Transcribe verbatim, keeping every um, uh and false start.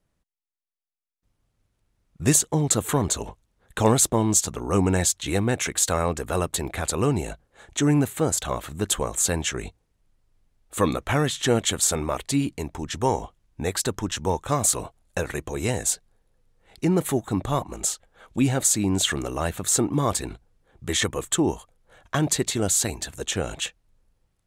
This altar frontal corresponds to the Romanesque geometric style developed in Catalonia during the first half of the twelfth century. From the parish church of Saint Martí in Puigbo, next to Puigbo Castle, El Ripollès, in the four compartments we have scenes from the life of Saint Martin, Bishop of Tours and titular saint of the church.